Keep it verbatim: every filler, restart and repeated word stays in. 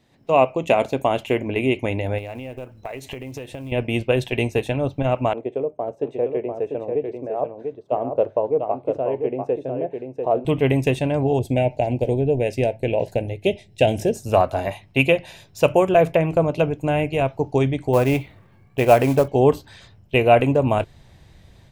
तो आपको चार से पाँच ट्रेड मिलेगी एक महीने में। यानी अगर बाईस ट्रेडिंग सेशन या बीस बाईस ट्रेडिंग सेशन है, उसमें आप मान के चलो पाँच से छः ट्रेडिंग सेशन होंगे जिसमें आप काम कर पाओगे। बाकी सारे ट्रेडिंग सेशन में फालतू ट्रेडिंग सेशन है वो उसमें आप काम करोगे तो वैसे ही आपके लॉस करने के चांसेस ज़्यादा हैं। ठीक है, सपोर्ट लाइफ टाइम का मतलब इतना है कि आपको कोई भी query regarding the course, regarding the market